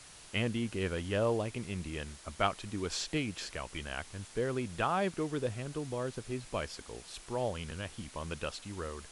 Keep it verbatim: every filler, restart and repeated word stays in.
Andy gave a yell like an Indian, about to do a stage scalping act, and fairly dived over the handlebars of his bicycle, sprawling in a heap on the dusty road.